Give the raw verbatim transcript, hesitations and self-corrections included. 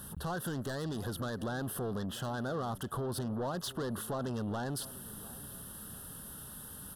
Typhoon Gaimi has made landfall in China after causing widespread flooding and landslides.